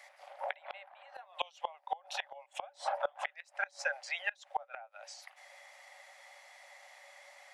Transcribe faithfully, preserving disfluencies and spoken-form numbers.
Primer pis amb dos balcons i golfes amb finestres senzilles quadrades.